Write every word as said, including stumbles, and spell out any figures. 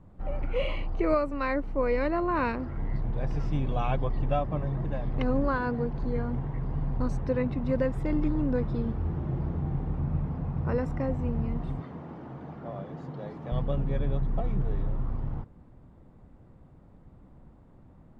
que o Osmar foi, olha lá. Se tivesse esse lago aqui, dava pra não ir direto. É um lago aqui, ó. Nossa, durante o dia deve ser lindo aqui. Olha as casinhas. Ó, esse daí tem uma bandeira de outro país aí, ó.